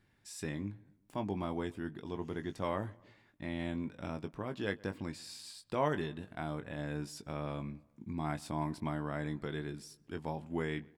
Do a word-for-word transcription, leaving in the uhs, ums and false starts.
sing, fumble my way through a little bit of guitar. And uh, the project definitely started out as um, my songs, my writing, but it has evolved way